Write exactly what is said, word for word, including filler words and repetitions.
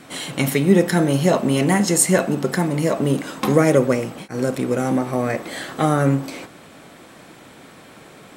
and for you to come and help me, and not just help me, but come and help me right away. I love you with all my heart. Um,